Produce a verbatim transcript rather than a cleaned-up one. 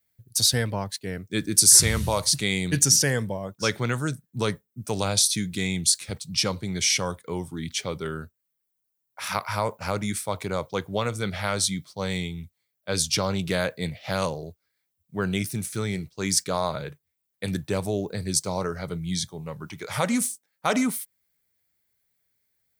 It's a sandbox game. It, it's a sandbox game. It's a sandbox. Like whenever like the last two games kept jumping the shark over each other, how how how do you fuck it up? Like one of them has you playing as Johnny Gat in Hell, where Nathan Fillion plays God, and the devil and his daughter have a musical number together. How do you how do you